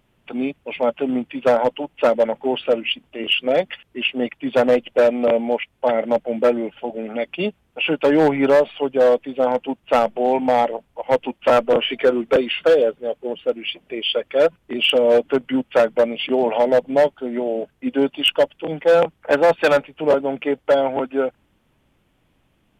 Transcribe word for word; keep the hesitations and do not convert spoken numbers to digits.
most már több mint tizenhat utcában a korszerűsítésnek, és még tizenegyben most pár napon belül fogunk neki. Sőt, a jó hír az, hogy a tizenhat utcából már a hat utcában sikerült be is fejezni a korszerűsítéseket, és a többi utcákban is jól haladnak, jó időt is kaptunk el. Ez azt jelenti tulajdonképpen, hogy